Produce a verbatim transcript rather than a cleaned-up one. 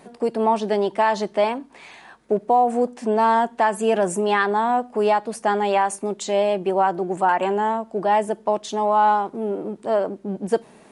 които може да ни кажете по повод на тази размяна, която стана ясно, че е била договаряна, кога е започнала...